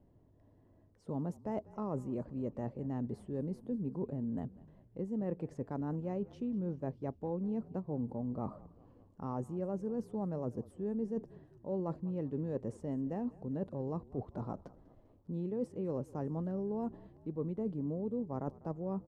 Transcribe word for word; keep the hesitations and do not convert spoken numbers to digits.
Suomessa Aasiah vietää enemmän syömistä migu ennen. Esimerkiksi kananjäitsi myyvät Japoniah ja Hongkongah. Aasialaisille suomalaiset syömiset olla mieldy myötä sendä, kun ne olla puhtahat. Niilöis ei ole salmonellua, libo mitäkin muudu varattavua